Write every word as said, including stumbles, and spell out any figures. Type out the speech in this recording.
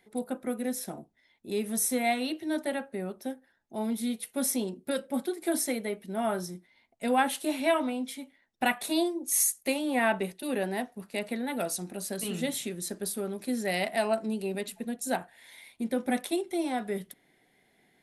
pouca progressão. E aí você é hipnoterapeuta, onde, tipo assim, por, por tudo que eu sei da hipnose, eu acho que é realmente para quem s- tem a abertura, né? Porque é aquele negócio, é um processo Sim. sugestivo. Se a pessoa não quiser, ela, ninguém vai te hipnotizar. Então, para quem tem a abertura